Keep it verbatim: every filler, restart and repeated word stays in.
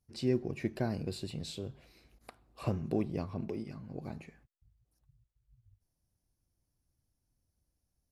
结果去干一个事情是很不一样很不一样的，我感觉。